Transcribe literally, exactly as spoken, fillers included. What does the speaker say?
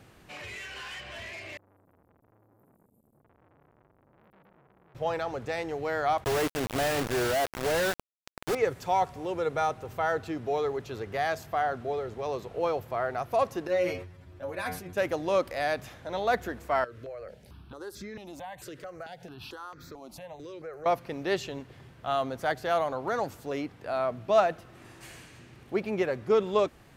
Point. I'm with Daniel Ware, Operations Manager at Ware. We have talked a little bit about the Fire Tube boiler, which is a gas-fired boiler as well as oil-fired. And I thought today that we'd actually take a look at an electric-fired boiler. Now this unit has actually come back to the shop, so it's in a little bit rough condition. Um, it's actually out on a rental fleet, uh, but we can get a good look